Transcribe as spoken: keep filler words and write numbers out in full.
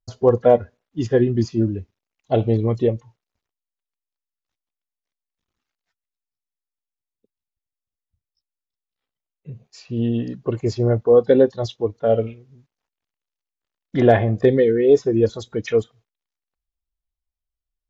transportar y ser invisible al mismo tiempo. Sí, porque si me puedo teletransportar y la gente me ve, sería sospechoso.